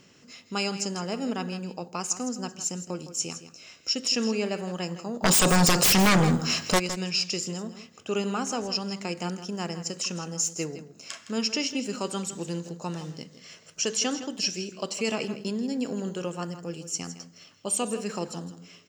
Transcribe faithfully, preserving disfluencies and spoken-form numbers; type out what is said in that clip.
mający na lewym ramieniu opaskę z napisem Policja. Przytrzymuje lewą ręką osobę zatrzymaną, to jest mężczyznę, który ma założone kajdanki na ręce trzymane z tyłu. Mężczyźni wychodzą z budynku komendy. W przedsionku drzwi otwiera im inny nieumundurowany policjant. Osoby wychodzą.